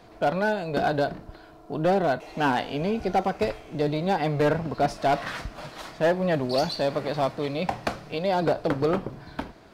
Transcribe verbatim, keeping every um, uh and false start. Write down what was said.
karena nggak ada udara. Nah, ini kita pakai jadinya ember bekas cat. Saya punya dua, saya pakai satu ini. Ini agak tebel,